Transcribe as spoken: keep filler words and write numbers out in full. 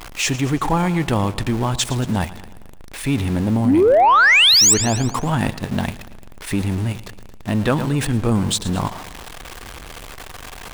Should you require your dog to be watchful at night, feed him in the morning. If you would have him quiet at night, feed him late, and don't leave him bones to gnaw.